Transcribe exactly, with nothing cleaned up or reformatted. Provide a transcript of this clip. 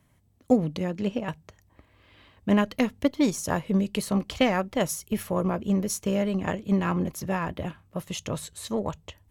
odödlighet. Men att öppet visa hur mycket som krävdes i form av investeringar i namnets värde var förstås svårt.